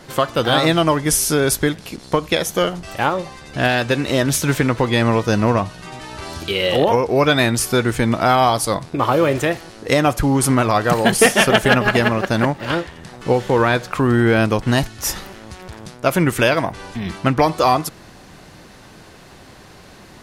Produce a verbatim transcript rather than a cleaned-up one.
Fakta, det er ja. En av Norges uh, spillpodcaster. Ja. Uh, det er den eneste du finner på gamer punktum no da. Yeah. Og, og den eneste du finner... Ja, altså. Vi har jo en til. En av to som er laget av oss, så du finner på gamer punktum no. Ja. Og på radcrew punktum net. Der finner du flere da. Mm. Men blant annet